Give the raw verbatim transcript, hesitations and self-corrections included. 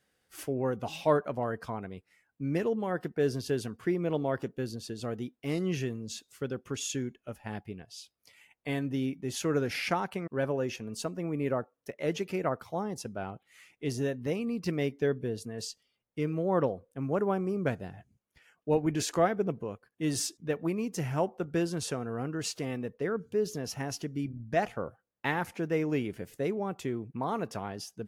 for the heart of our economy. Middle market businesses and pre-middle market businesses are the engines for the pursuit of happiness. And the, the sort of the shocking revelation, and something we need our, to educate our clients about, is that they need to make their business immortal. And what do I mean by that? What we describe in the book is that we need to help the business owner understand that their business has to be better after they leave. If they want to monetize the